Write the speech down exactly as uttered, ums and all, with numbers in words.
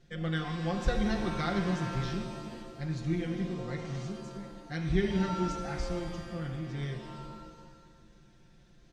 And on one side you have a guy who has a vision and is doing everything for the right reasons, and here you have this asshole entrepreneur,